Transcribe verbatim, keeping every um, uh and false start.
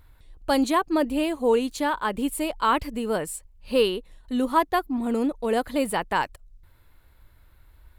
पंजाबमध्ये होळीच्या आधीचे आठ दिवस हे 'लुहातक' म्हणून ओळखले जातात.